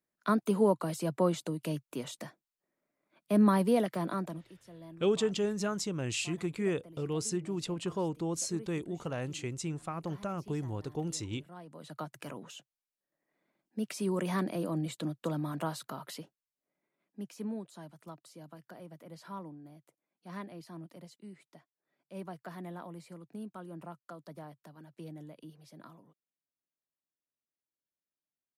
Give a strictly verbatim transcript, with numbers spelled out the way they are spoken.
Antti huokaisi ja poistui keittiöstä. Emma ei vieläkään antanut itselleen. 俄乌战争将届满十个月，俄罗斯入秋之后多次对乌克兰全境发动大规模的攻击。raivoisa katkeruus. Miksi juuri hän ei onnistunut tulemaan raskaaksi? Miksi muut saivat lapsia, vaikka eivät edes halunneet, ja hän ei saanut edes yhtä, ei vaikka hänellä olisi ollut niin paljon rakkautta jaettavana pienelle ihmisen alulle.